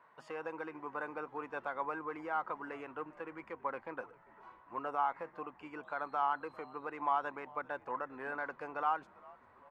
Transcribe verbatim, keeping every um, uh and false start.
சேதங்களின் விவரங்கள் குறித்த தகவல் வெளியாகவில்லை என்றும் தெரிவிக்கப்படுகின்றது. முன்னதாக துருக்கியில் கடந்த ஆண்டு பிப்ரவரி மாதம் ஏற்பட்ட தொடர் நிலநடுக்கங்களால்